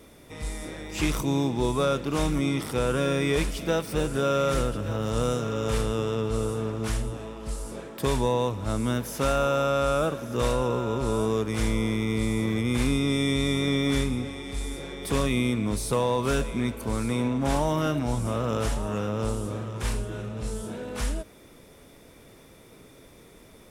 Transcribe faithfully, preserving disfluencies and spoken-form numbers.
کی خوب و بد رو میخره یک دفعه در هم، تو با همه فرق داری، تو اینو ثابت میکنی ماه محرم.